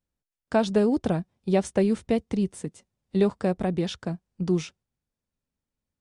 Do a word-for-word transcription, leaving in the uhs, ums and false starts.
Каждое утро я встаю в пять тридцать, легкая пробежка, душ.